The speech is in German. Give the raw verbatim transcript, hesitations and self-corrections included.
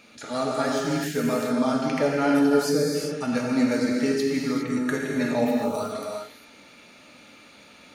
Zahlreichen für Mathematiker-Nachlässe an der Universitätsbibliothek Göttingen aufbewahrt.